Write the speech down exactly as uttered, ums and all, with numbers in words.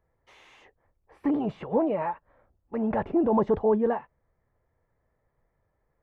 嘘，声音小点，我人家听到没？小桃姨了。